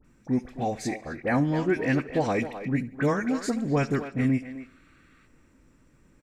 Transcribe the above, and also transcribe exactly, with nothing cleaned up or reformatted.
Group policy are downloaded and applied regardless of whether any